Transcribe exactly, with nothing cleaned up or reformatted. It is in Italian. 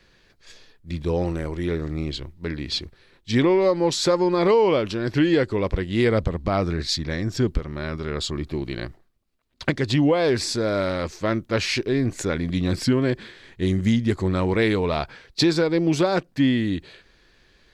Didone, Aurelia Dioniso, bellissimo. Girolamo Savonarola, il genetriaco, la preghiera per padre il silenzio, per madre la solitudine. H G Wells, uh, fantascienza, l'indignazione e invidia con aureola. Cesare Musatti,